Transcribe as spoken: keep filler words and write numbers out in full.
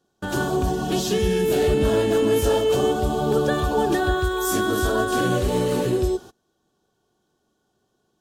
Ishi vema na mwenzako, utaona siku zote.